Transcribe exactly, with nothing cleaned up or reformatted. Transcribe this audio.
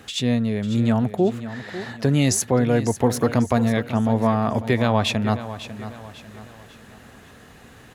nie wiem, minionków. To nie jest spoiler, bo polska kampania reklamowa opierała się na